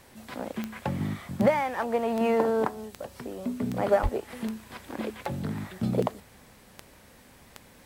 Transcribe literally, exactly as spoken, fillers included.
Right. Then I'm going to use, let's see, my ground beef. Right. Take